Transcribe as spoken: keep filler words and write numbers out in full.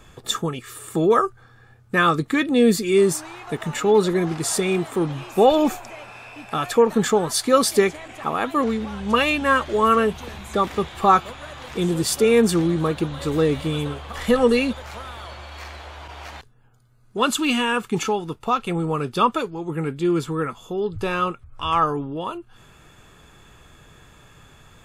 twenty-four. Now, the good news is the controls are going to be the same for both uh, Total Control and Skill Stick. However, we might not want to dump the puck into the stands, or we might get a delay game penalty. Once we have control of the puck and we want to dump it, what we're going to do is we're going to hold down R one.